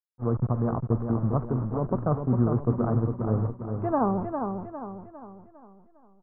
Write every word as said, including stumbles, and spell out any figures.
Wir wollen ein paar mehr Updates geben, was denn unser Podcast-Studio ist, das wir einrichten wollen. Genau, genau, genau, genau.